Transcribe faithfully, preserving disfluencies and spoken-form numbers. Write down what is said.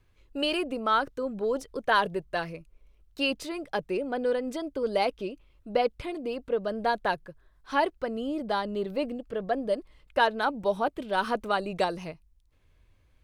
ਮੇਰੇ ਦਿਮਾਗ਼ ਤੋਂ ਬੋਝ ਉਤਾਰ ਦਿੱਤਾ ਹੈ! ਕੇਟਰਿੰਗ ਅਤੇ ਮਨੋਰੰਜਨ ਤੋਂ ਲੈ ਕੇ ਬੈਠਣ ਦੇ ਪ੍ਰਬੰਧਾਂ ਤੱਕ, ਹਰ ਪਨੀਰ ਦਾ ਨਿਰਵਿਘਨ ਪ੍ਰਬੰਧਨ ਕਰਨਾ ਬਹੁਤ ਰਾਹਤ ਵਾਲੀ ਗੱਲ ਹੈ।